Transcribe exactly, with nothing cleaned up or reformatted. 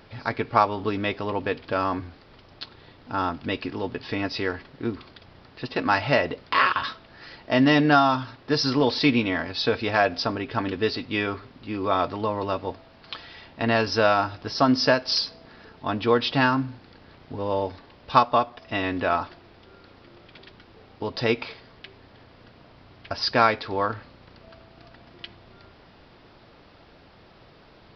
I could probably make a little bit, um, uh, make it a little bit fancier. Ooh, just hit my head. Ah! And then uh, this is a little seating area. So if you had somebody coming to visit you, you uh, the lower level. And as uh, the sun sets on Georgetown, we'll pop up and uh, we'll take a sky tour